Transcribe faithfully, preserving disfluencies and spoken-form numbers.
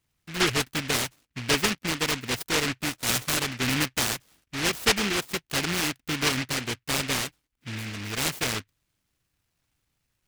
ಹುಟ್ಟಿದ್ದ Besant ನಗರದ ರೆಸ್ಟೋರೆಂಟ್ನ ಆಹಾರದ ಗುಣಮಟ್ಟ ವರ್ಷದಿಂದ ವರ್ಷ ಕಡಿಮೆ ಆಗ್ತಿದೆ ಅಂತ ಗೊತ್ತಾಗ ನನಗೆ ನಿರಾಸೆ ಆಯಿತು.